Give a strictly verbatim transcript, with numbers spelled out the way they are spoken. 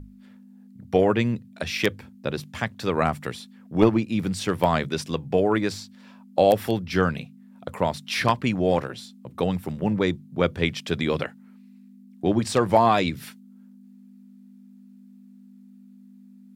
boarding a ship that is packed to the rafters. Will we even survive this laborious, awful journey across choppy waters of going from one way web page to the other? Will we survive?